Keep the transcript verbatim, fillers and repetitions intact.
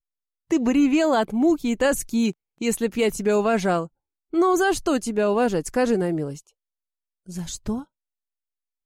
Ты бы ревела от муки и тоски, если б я тебя уважал. Ну, за что тебя уважать, скажи на милость? За что?